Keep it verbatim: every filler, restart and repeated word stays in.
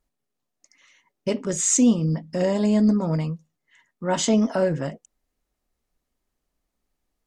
It was seen early in the morning, rushing over